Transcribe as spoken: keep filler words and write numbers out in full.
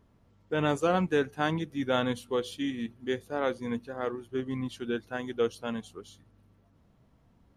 به نظرم دلتنگ دیدنش باشی بهتر از اینه که هر روز ببینیش و دلتنگ داشتنش باشی.